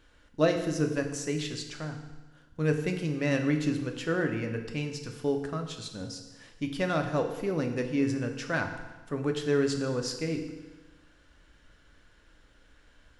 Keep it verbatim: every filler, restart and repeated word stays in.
Life is a vexatious trap. When a thinking man reaches maturity and attains to full consciousness, he cannot help feeling that he is in a trap from which there is no escape.